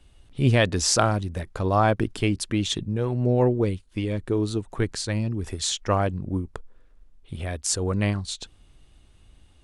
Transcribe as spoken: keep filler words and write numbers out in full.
He had decided that Calliope Catesby should no more wake the echoes of Quicksand with his strident whoop. He had so announced.